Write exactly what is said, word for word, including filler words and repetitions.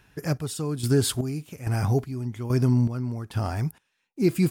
episodes this week, and I hope you enjoy them one more time. If you